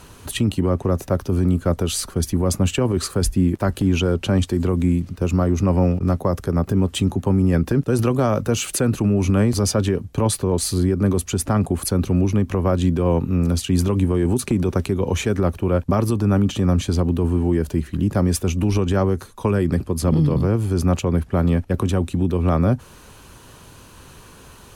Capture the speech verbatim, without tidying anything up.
odcinki, bo akurat tak to wynika też z kwestii własnościowych, z kwestii takiej, że część tej drogi też ma już nową nakładkę na tym odcinku pominiętym. To jest droga też w centrum Łużnej, w zasadzie prosto z jednego z przystanków w centrum Łużnej prowadzi do, czyli z drogi wojewódzkiej do takiego osiedla, które bardzo dynamicznie nam się zabudowywuje w tej chwili. Tam jest też dużo działek kolejnych pod zabudowę, mm. wyznaczonych w planie jako działki budowlane.